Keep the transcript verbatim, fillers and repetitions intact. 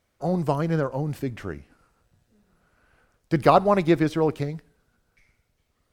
own vine and their own fig tree. Did God want to give Israel a king?